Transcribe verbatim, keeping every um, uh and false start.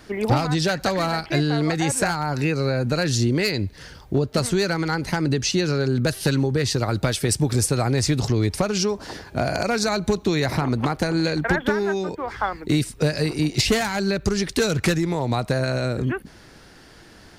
اه ديجا توا المدي ساعه غير درج جيمان والتصويره من عند حامد بشير، البث المباشر على الباج فيسبوك نستدعى الناس يدخلوا ويتفرجوا. آه رجع البوتو يا حامد، معناتها البوتو شاع البروجيكتور كريمون معناتها